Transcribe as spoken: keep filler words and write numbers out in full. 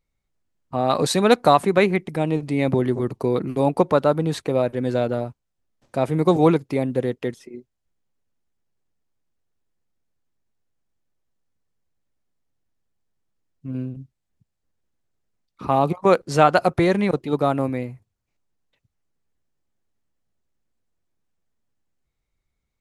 हाँ, उसने मतलब काफी भाई हिट गाने दिए हैं बॉलीवुड को, लोगों को पता भी नहीं उसके बारे में ज्यादा। काफी मेरे को वो लगती है अंडररेटेड सी। हम्म। हाँ, क्योंकि वो ज्यादा अपेयर नहीं होती वो गानों में।